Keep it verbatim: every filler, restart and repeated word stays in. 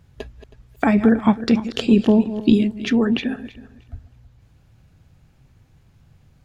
Fiber optic cable via Georgia.